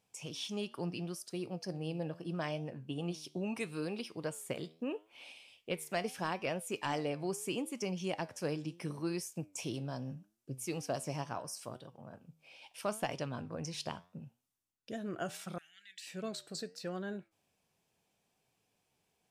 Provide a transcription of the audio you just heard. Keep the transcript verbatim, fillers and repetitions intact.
Technik- und Industrieunternehmen noch immer ein wenig ungewöhnlich oder selten. Jetzt meine Frage an Sie alle. Wo sehen Sie denn hier aktuell die größten Themen bzw. Herausforderungen? Frau Seidermann, wollen Sie starten? Gern, äh, Frauen in Führungspositionen.